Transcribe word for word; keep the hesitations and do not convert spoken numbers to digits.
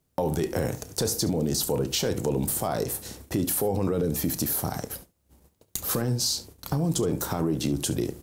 of the earth. Testimonies for the Church, volume five, page four hundred fifty-five. Friends, I want to encourage you today.